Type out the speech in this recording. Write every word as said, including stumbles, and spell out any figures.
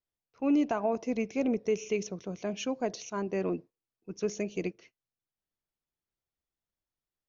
Түүний дагуу тэр эдгээр мэдээллийг цуглуулан шүүх ажиллагаан дээр үзүүлсэн хэрэг.